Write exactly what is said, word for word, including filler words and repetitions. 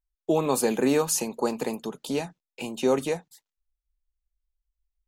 Unos del río se encuentra en Turquía, en Georgia.